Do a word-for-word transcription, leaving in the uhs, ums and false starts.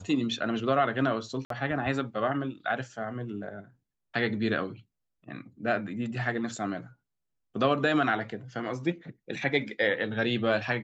دلوقتي مش انا مش بدور على غنى او السلطه حاجه، انا عايز ابقى بعمل، عارف اعمل آه، حاجه كبيره قوي. يعني ده دي دي حاجه نفسي اعملها. بدور دايما على كده، فاهم قصدي؟ الحاجه الج- آه، الغريبه، الحاجه